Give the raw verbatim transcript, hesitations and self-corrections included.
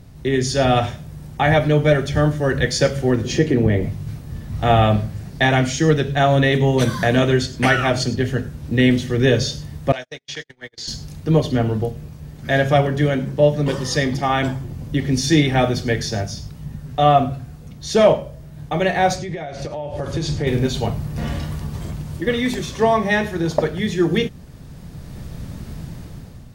is, uh, I have no better term for it except for the chicken wing. Um, and I'm sure that Alan Abel and, and others might have some different names for this, but I think chicken wing is the most memorable. And if I were doing both of them at the same time, you can see how this makes sense. Um, so, I'm going to ask you guys to all participate in this one. You're going to use your strong hand for this, but use your weak